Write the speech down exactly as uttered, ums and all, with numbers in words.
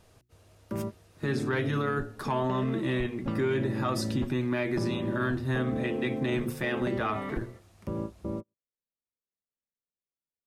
His regular column in Good Housekeeping magazine earned him a nickname Family Doctor.